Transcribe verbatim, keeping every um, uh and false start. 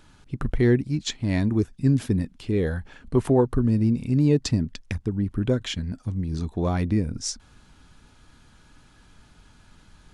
He prepared each hand with infinite care before permitting any attempt at the reproduction of musical ideas.